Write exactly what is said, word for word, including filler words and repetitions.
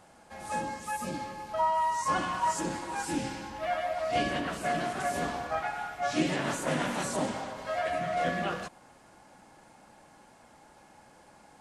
Génération.